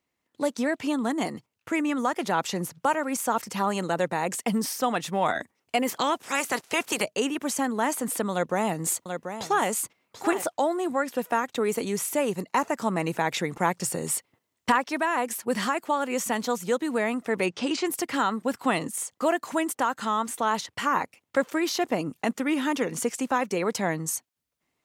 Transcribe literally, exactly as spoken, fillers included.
Like European linen, premium luggage options, buttery soft Italian leather bags, and so much more. And is all priced at fifty to eighty percent less than similar brands. Plus, Plus, Quince only works with factories that use safe and ethical manufacturing practices. Pack your bags with high-quality essentials you'll be wearing for vacations to come with Quince. Go to quince.com slash pack for free shipping and three sixty-five day returns.